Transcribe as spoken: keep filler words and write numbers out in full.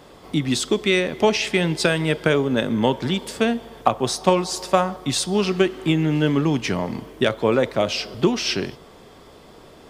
I biskupie poświęcenie pełne modlitwy, apostolstwa i służby innym ludziom jako lekarz duszy